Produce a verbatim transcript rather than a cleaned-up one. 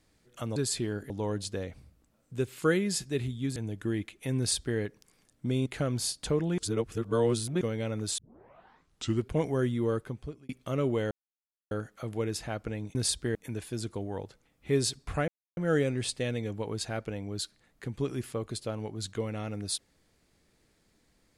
on this here Lord's Day. The phrase that he used in the Greek, in the Spirit, means comes totally going on in this to the point where you are completely unaware of what is happening in the Spirit in the physical world. His primary understanding of what was happening was completely focused on what was going on in the Spirit.